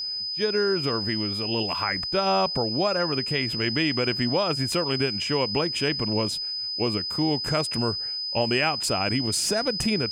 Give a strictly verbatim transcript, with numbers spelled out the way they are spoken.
jitters or if he was a little hyped up or whatever the case may be. But if he was, he certainly didn't show it. Blake Shapen was was a cool customer on the outside. He was seventeen of